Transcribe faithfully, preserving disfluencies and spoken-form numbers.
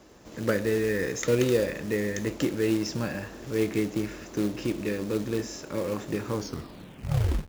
but the story ah the the kid very smart ah very creative to keep the burglars out of the house ah